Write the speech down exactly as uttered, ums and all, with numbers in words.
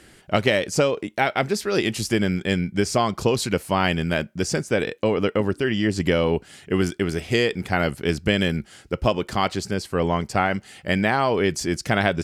Okay, so I, I'm just really interested in, in this song "Closer to Fine," in that the sense that it, over over thirty years ago, it was it was a hit and kind of has been in the public consciousness for a long time, and now it's it's kind of had the